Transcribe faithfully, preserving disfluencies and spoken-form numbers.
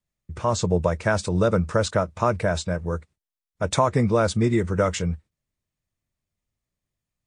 Possible by Cast eleven Prescott Podcast Network, a Talking Glass Media production.